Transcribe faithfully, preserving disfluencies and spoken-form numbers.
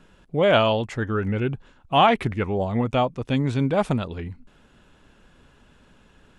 Well, Trigger admitted, I could get along without the things indefinitely.